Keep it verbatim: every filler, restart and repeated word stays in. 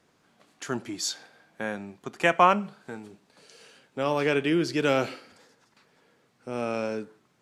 trim piece and put the cap on, and now all I got to do is get a uh,